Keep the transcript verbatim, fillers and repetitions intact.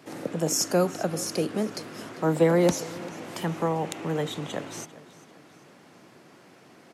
the scope of a statement or various temporal relationships.